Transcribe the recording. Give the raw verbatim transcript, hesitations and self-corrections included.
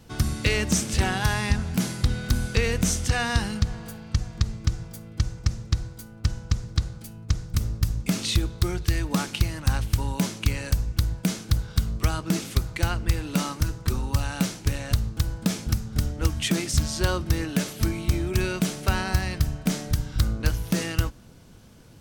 It's time, it's time. It's your birthday, why can't I forget? Probably forgot me long ago, I bet. No traces of me left for you to find. Nothing